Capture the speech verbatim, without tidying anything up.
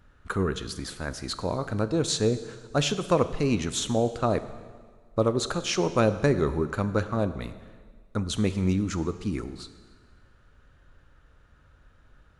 Encourages these fancies, Clark, and I dare say I should have thought a page of small type, but I was cut short by a beggar who had come behind me and was making the usual appeals.